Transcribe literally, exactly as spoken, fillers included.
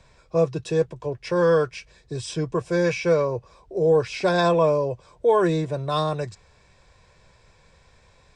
of the typical church is superficial or shallow or even non-existent.